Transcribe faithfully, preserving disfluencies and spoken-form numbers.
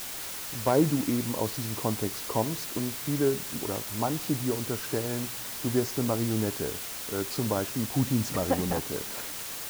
weil du eben aus diesem Kontext kommst und viele oder manche dir unterstellen, du wärst eine Marionette, äh, zum Beispiel Putins Marionette.